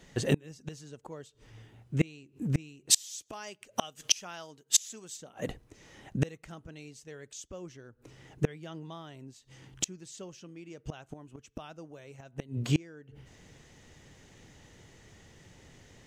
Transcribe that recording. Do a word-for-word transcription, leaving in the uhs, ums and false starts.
And this, this is, of course, the the spike of child suicide that accompanies their exposure, their young minds, to the social media platforms, which, by the way, have been geared